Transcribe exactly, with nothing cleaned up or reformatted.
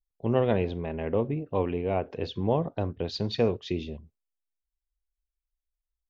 Un organisme anaerobi obligat es mor en presència d'oxigen.